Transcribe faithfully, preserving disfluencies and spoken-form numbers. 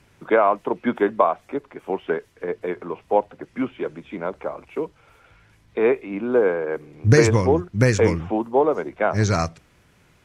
più che altro, più che il basket, che forse è, è lo sport che più si avvicina al calcio, è il eh, baseball, baseball, baseball. E il football americano. Esatto.